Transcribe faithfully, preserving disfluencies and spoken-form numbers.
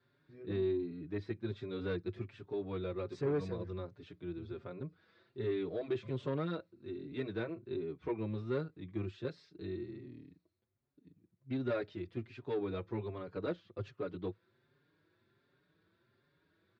E, destekler için de özellikle Türk İşi Kovboylar Radyo seve programı seve. adına teşekkür ediyoruz efendim. E, on beş gün sonra e, yeniden e, programımızda e, görüşeceğiz. E, bir dahaki Türk İşi Kovboylar programına kadar Açık Radyo